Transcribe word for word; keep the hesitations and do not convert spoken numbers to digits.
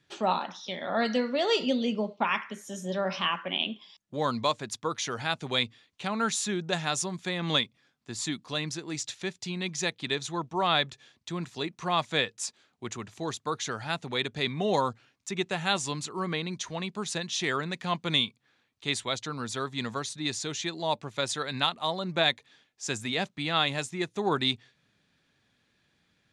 fraud here? Are there really illegal practices that are happening? Warren Buffett's Berkshire Hathaway countersued the Haslam family. The suit claims at least fifteen executives were bribed to inflate profits, which would force Berkshire Hathaway to pay more to get the Haslam's remaining twenty percent share in the company. Case Western Reserve University Associate Law Professor Anat Allenbeck says the F B I has the authority